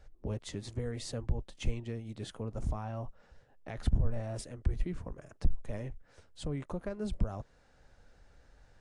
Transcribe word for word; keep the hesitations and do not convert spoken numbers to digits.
which is very simple to change it. You just go to the file, export as M P three format. Okay, so you click on this browse.